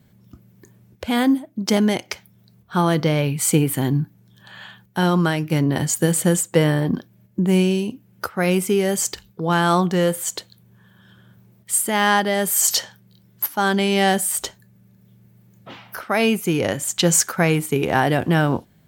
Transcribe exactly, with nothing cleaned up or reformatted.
Pandemic holiday season. Oh my goodness, this has been the craziest, wildest, saddest, funniest, craziest, just crazy. I don't know